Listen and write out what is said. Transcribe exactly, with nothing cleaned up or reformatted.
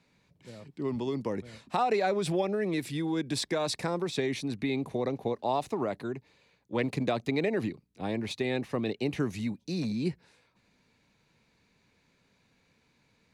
Yeah. Doing balloon party. Yeah. Howdy, I was wondering if you would discuss conversations being quote-unquote off the record when conducting an interview. I understand from an interviewee